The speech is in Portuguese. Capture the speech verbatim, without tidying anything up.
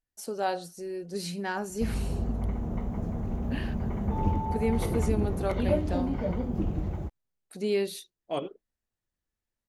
Saudades de do ginásio. Podíamos fazer uma troca então. Podias Olha,